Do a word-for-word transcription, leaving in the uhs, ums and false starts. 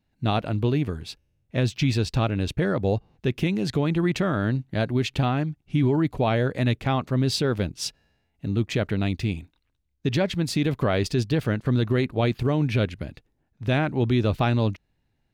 not unbelievers. As Jesus taught in his parable, the king is going to return, at which time he will require an account from his servants, in Luke chapter nineteen. The judgment seat of Christ is different from the great white throne judgment. That will be the final